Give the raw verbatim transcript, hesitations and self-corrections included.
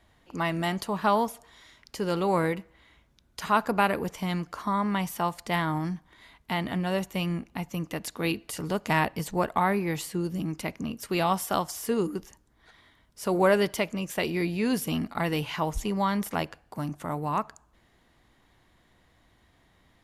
my mental health to the Lord, talk about it with him, calm myself down. And another thing I think that's great to look at is, what are your soothing techniques? We all self-soothe. So what are the techniques that you're using? Are they healthy ones, like going for a walk?